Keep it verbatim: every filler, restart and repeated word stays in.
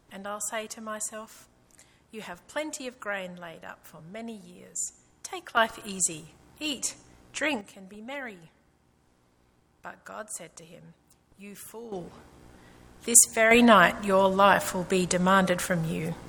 And I'll say to myself, you have plenty of grain laid up for many years. Take life easy, eat, drink, and be merry. But God said to him, you fool, this very night your life will be demanded from you.